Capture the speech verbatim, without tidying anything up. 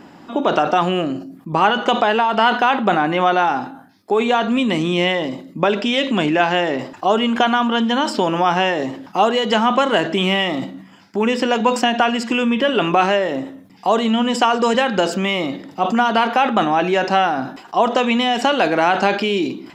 आपको बताता हूँ, भारत का पहला आधार कार्ड बनाने वाला कोई आदमी नहीं है बल्कि एक महिला है और इनका नाम रंजना सोनवा है और यह जहाँ पर रहती हैं पुणे से लगभग सैंतालीस किलोमीटर लंबा है और इन्होंने साल दो हज़ार दस में अपना आधार कार्ड बनवा लिया था और तब इन्हें ऐसा लग रहा था कि